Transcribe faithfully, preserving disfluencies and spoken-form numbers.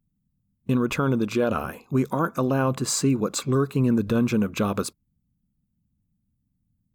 In Return of the Jedi, we aren't allowed to see what's lurking in the dungeon of Jabba's